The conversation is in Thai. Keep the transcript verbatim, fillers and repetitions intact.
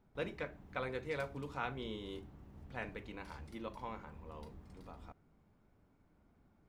แล้วนี่กำลังจะเที่ยงแล้วคุณลูกค้ามีแพลนไปกินอาหารที่ห้องอาหารของเราหรือเปล่าครับ